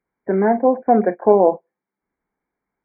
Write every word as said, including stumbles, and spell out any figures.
The metal from the core